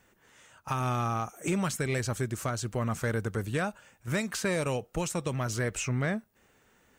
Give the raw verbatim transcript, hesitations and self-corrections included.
Α, είμαστε, λέει, σε αυτή τη φάση που αναφέρετε, παιδιά. Δεν ξέρω πώς θα το μαζέψουμε.